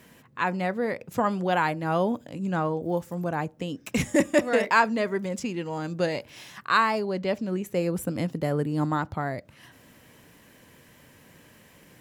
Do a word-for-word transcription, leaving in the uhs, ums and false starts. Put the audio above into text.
I've never, from what I know, you know, well, from what I think, right. I've never been cheated on, but I would definitely say it was some infidelity on my part.